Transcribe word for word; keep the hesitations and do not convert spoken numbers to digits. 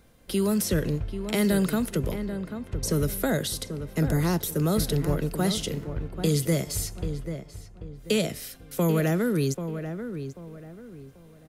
you uncertain and uncomfortable. So the first, and perhaps the most important question is this. If, for whatever reason,